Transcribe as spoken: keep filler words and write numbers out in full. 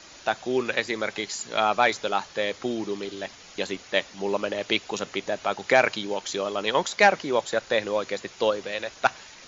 että kun esimerkiksi ää, väistö lähtee puudumille ja sitten mulla menee pikkusen pitempään kuin kärkijuoksijoilla, niin onko kärkijuoksijat tehnyt oikeasti toiveen, että